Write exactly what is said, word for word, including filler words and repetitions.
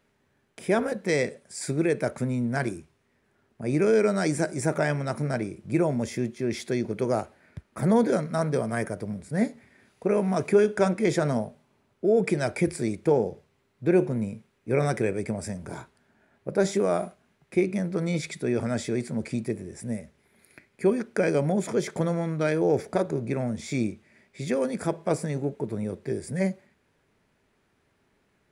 極めて優れた国になり、いろいろないさかいもなくなり、議論も集中しということが可能ではなんではないかと思うんですね。これはまあ教育関係者の大きな決意と努力によらなければいけませんが、私は経験と認識という話をいつも聞いててですね、教育界がもう少しこの問題を深く議論し、非常に活発に動くことによってですね、